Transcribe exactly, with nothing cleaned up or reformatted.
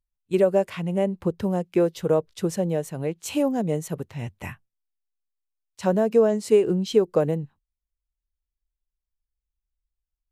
일어가 가능한 보통학교 졸업 조선 여성을 채용하면서부터였다. 전화교환수의 응시 요건은